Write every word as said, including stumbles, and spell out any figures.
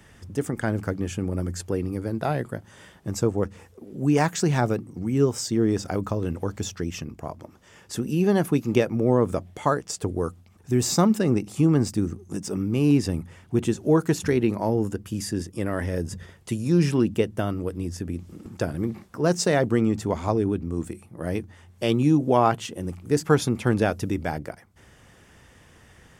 different kind of cognition when I'm explaining a Venn diagram and so forth. We actually have a real serious, I would call it an orchestration problem. So even if we can get more of the parts to work, there's something that humans do that's amazing, which is orchestrating all of the pieces in our heads to usually get done what needs to be done. I mean, let's say I bring you to a Hollywood movie, right? And you watch and the, this person turns out to be a bad guy.